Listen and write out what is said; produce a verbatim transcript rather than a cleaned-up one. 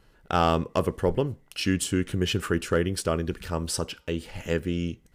um, of a problem due to commission-free trading starting to become such a heavy